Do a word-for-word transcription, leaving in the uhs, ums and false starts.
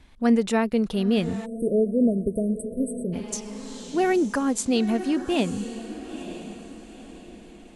When the dragon came in, the old woman began to question it. "Where in God's name have you been?"